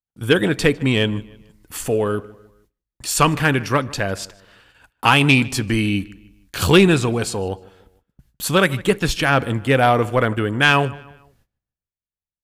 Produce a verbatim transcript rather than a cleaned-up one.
they're going to take me in for some kind of drug test. I need to be clean as a whistle so that I could get this job and get out of what I'm doing now.